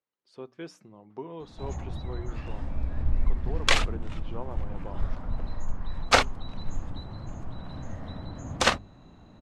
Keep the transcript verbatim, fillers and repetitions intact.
Соответственно, было сообщество южан, которому принадлежала моя бабушка.